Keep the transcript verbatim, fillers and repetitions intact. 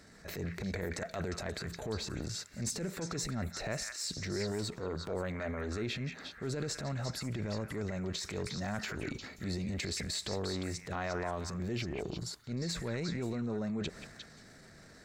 compared to other types of courses. Instead of focusing on tests, drills, or boring memorization, Rosetta Stone helps you develop your language skills naturally, using interesting stories, dialogues, and visuals. In this way, you'll learn the language